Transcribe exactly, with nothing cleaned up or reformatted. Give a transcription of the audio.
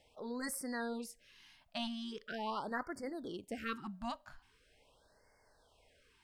listeners a uh, an opportunity to have a book